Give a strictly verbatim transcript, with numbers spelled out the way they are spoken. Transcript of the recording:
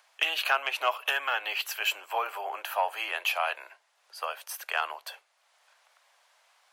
Ich kann mich noch immer nicht zwischen Volvo und V W entscheiden, seufzt Gernot.